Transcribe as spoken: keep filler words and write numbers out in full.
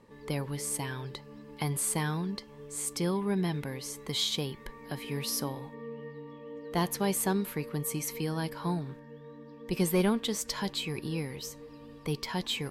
there was sound, and sound still remembers the shape of your soul. That's why some frequencies feel like home, because they don't just touch your ears, they touch your